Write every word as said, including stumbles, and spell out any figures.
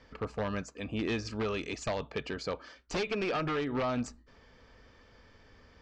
performance, and he is really a solid pitcher. So taking the under eight runs.